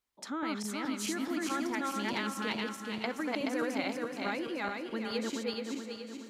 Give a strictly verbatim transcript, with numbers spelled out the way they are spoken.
times, oh, man, cheerfully contact me asking, asking everything's okay, okay, right? Yeah, right? When the issue, when the issue, when the issue.